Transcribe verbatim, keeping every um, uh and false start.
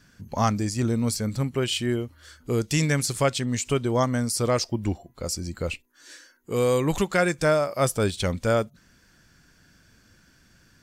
ani de zile nu se întâmplă și uh, tindem să facem mișto de oameni sărași cu duhul, ca să zic așa. Uh, lucru care te-a, asta ziceam, te-a